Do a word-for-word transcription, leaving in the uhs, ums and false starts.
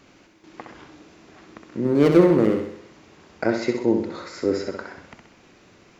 Не думай о секундах свысока.